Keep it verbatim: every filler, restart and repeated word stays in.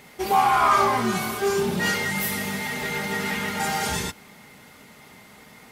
Mom!